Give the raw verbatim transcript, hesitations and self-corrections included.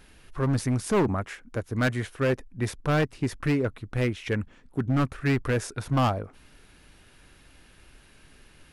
promising so much that the magistrate, despite his preoccupation, could not repress a smile.